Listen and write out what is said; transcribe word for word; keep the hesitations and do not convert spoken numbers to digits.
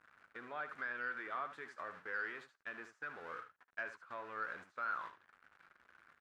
In like manner, the objects are various and dissimilar as color and sound.